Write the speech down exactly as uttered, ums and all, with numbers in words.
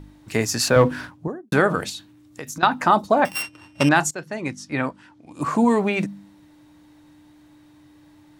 cases. So we're observers. It's not complex. And that's the thing. It's, you know, who are we